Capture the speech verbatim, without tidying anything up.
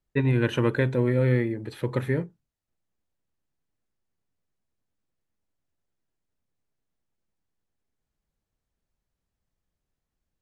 تاني غير شبكات او اي اي بتفكر فيها؟